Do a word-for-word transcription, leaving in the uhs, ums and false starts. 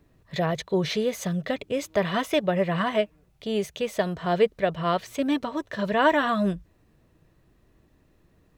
राजकोषीय संकट इस तरह से बढ़ रहा है कि इसके संभावित प्रभाव से मैं बहुत घबरा रहा हूँ।